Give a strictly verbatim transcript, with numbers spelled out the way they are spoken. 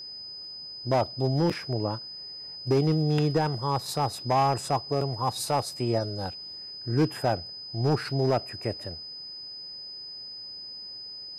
Bak bu muş mu la? Benim midem hassas, bağırsaklarım hassas diyenler lütfen muş mula tüketin.